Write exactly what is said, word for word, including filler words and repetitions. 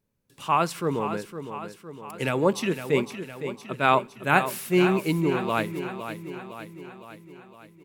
Pause for a moment, for a moment for a moment, and I want you to think, think about that thing in your life